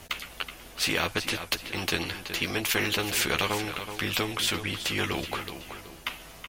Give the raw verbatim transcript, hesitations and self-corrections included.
Sie arbeitet in den Themenfeldern Förderung, Bildung sowie Dialog.